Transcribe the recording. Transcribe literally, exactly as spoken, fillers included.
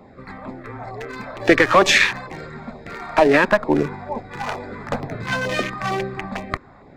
Ты как хочешь, а я так умею.